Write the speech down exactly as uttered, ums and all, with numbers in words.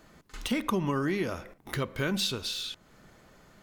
Techomeria capensis.